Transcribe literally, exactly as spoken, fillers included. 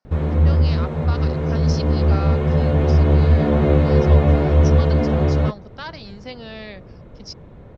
분명히 아빠가 간식이가 그 모습을 보면서 그 중학교 정치만 그 딸의 인생을 이렇게